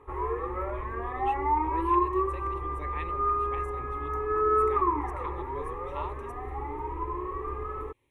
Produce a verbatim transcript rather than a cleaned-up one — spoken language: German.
Aber ich hatte tatsächlich, wie gesagt, eine und ich weiß gar nicht wie, es kam, es kam dann über so Partys.